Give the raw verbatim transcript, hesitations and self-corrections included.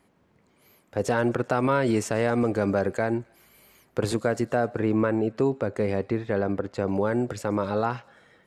Bacaan pertama, Yesaya menggambarkan bersukacita beriman itu bagai hadir dalam perjamuan bersama Allah